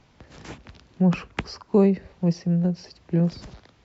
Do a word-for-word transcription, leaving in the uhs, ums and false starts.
мужской восемнадцать плюс